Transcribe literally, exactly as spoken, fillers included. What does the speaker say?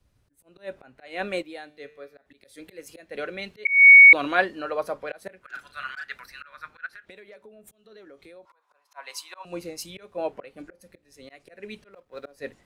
el fondo de pantalla mediante pues la aplicación que les dije anteriormente. Normal no lo vas a poder hacer, con la foto normal de por sí no lo vas a poder hacer, pero ya con un fondo de bloqueo pues establecido muy sencillo, como por ejemplo este que te enseñé aquí arribito, lo podrás hacer.